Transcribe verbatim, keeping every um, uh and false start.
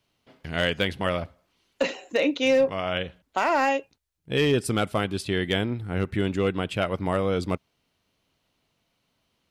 All right. Thanks, Marla. Thank you. Bye. Bye. Hey, it's the MetFindist here again. I hope you enjoyed my chat with Marla as much